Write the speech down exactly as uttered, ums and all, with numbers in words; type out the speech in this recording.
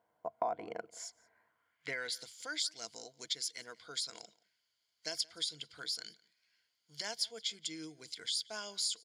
audience. There is the first level, which is interpersonal. That's person to person. That's what you do with your spouse